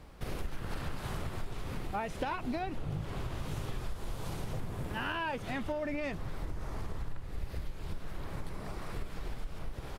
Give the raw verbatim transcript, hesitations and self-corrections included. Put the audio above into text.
All right, stop, good. Nice, and forward again.